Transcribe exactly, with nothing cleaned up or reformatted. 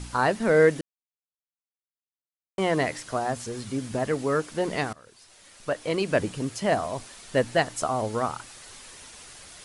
I've heard that annex classes do better work than ours, but anybody can tell that that's all rot.